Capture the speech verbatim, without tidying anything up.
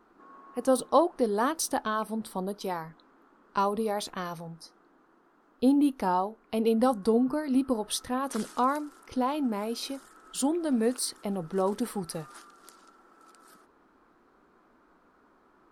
Het was ook de laatste avond van het jaar, oudejaarsavond. In die kou en in dat donker liep er op straat een arm, klein meisje zonder muts en op blote voeten.